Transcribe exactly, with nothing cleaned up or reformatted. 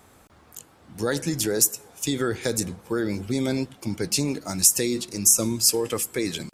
Brightly dressed, feather-headed wearing women competing on a stage in some sort of pageant.